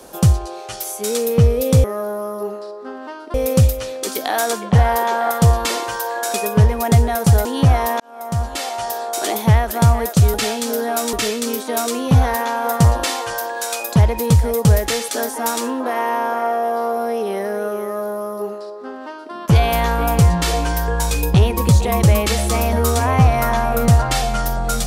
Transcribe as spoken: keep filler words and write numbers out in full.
See you, what you all about? Cause I really wanna know, so me out. Wanna have fun with you, can you help me, can you show me how? Try to be cool, but there's still something about you. Damn, ain't thinking straight, baby.